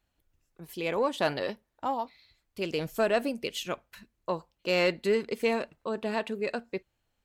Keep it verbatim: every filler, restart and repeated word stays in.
flera år sedan nu. Ja. Till din förra vintage shop. Och, eh, du, för jag, och det här tog jag upp i